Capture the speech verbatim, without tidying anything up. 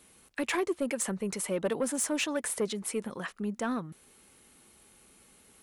I tried to think of something to say, but it was a social exigency that left me dumb.